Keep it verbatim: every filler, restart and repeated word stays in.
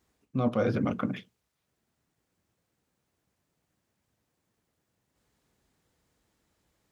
No puedes llamar con él.